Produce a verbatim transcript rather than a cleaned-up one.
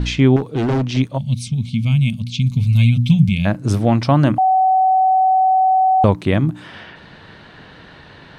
Prosił ludzi o odsłuchiwanie odcinków na YouTubie z włączonym okiem.